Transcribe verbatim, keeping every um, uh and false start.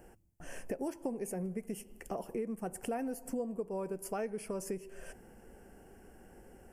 Der Ursprung ist ein wirklich auch ebenfalls kleines Turmgebäude, zweigeschossig,